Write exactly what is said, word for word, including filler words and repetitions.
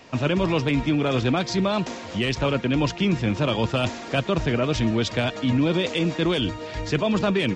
Alcanzaremos los veintiún grados de máxima y a esta hora tenemos quince en Zaragoza, catorce grados en Huesca y nueve en Teruel. Sepamos también